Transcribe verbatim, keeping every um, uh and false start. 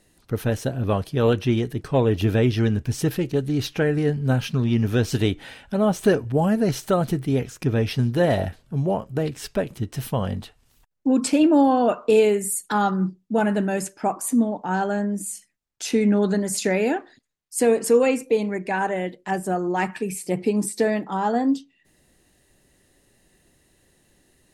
Professor of Archaeology at the College of Asia and the Pacific at the Australian National University, and asked her why they started the excavation there and what they expected to find. Well, Timor is um, one of the most proximal islands to Northern Australia, so it's always been regarded as a likely stepping stone island.